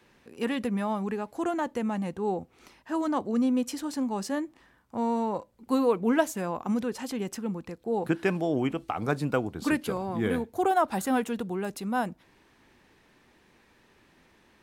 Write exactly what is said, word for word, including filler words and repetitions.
예를 들면 우리가 코로나 때만 해도 해운업 운임이 치솟은 것은 어 그걸 몰랐어요. 아무도 사실 예측을 못했고. 그때 뭐 오히려 망가진다고 그랬었죠. 그렇죠. 예. 그리고 코로나 발생할 줄도 몰랐지만